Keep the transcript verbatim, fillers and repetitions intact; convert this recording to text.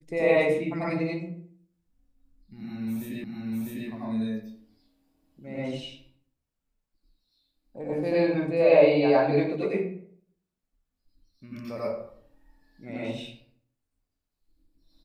بتاعي في محمد هنيدي. مم، في مم، في محمد هنيدي. ماشي. الفيلم بتاعي عندليب الدقي. مم، لا. ماشي.